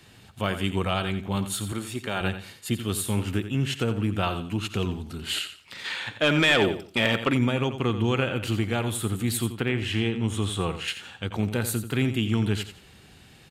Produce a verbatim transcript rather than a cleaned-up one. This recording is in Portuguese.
Vai vigorar enquanto se verificarem situações de instabilidade dos taludes. A Mel é a primeira operadora a desligar o serviço três G nos Açores. Acontece trinta e um de